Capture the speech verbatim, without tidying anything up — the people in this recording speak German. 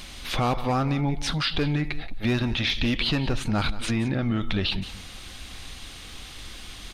Farbwahrnehmung zuständig, während die Stäbchen das Nachtsehen ermöglichen.